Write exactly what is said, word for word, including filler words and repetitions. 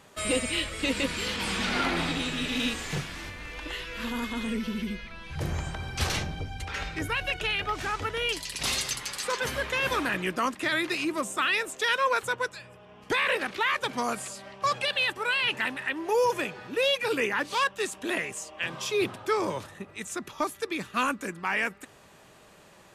Is that the cable company? So, Mister Cableman, you don't carry the Evil Science Channel? What's up with the... Perry the Platypus? Oh, give me a break! I'm, I'm moving! Legally! I bought this place! And cheap, too. It's supposed to be haunted by a...